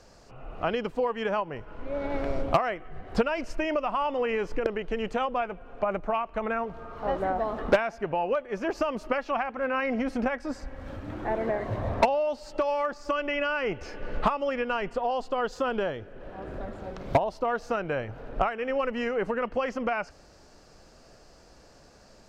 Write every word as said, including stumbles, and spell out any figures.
I need the four of you to help me. Yay. All right. Tonight's theme of the homily is going to be, can you tell by the by the prop coming out? Basketball. Basketball. What, is there something special happening tonight in Houston, Texas? I don't know. All-Star Sunday night. Homily tonight's All-Star Sunday. All-Star Sunday. All-Star Sunday. All right, any one of you, if we're going to play some basketball.